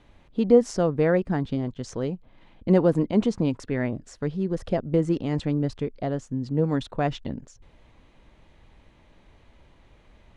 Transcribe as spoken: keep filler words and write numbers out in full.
He did so very conscientiously, and it was an interesting experience, for he was kept busy answering Mister Edison's numerous questions.